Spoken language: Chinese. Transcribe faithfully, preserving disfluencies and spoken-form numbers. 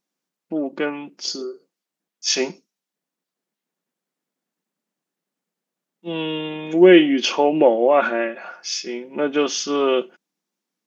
不跟子行。嗯，未雨绸缪啊，还行，那就是